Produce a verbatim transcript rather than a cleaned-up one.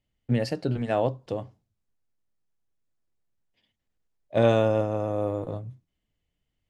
duemilasette duemilaotto? Eh,